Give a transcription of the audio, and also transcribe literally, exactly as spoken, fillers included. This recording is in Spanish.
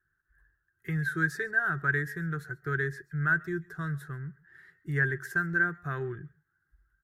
En su escena aparecen los actores Matthew Thompson y Alexandra Paul.